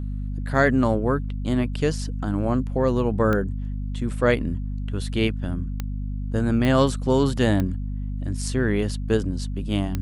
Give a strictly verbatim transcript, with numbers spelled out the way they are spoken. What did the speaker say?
The cardinal worked in a kiss on one poor little bird, too frightened to escape him. Then the males closed in, and serious business began.